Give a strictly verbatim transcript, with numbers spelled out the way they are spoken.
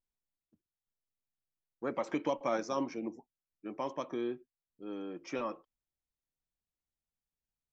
Oui, parce que toi, par exemple, je ne, je ne pense pas que euh, tu es en,